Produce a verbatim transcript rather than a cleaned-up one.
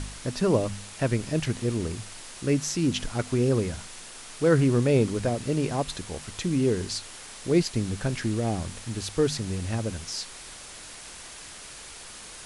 Attila, having entered Italy, laid siege to Aquileia, where he remained without any obstacle for two years, wasting the country round and dispersing the inhabitants.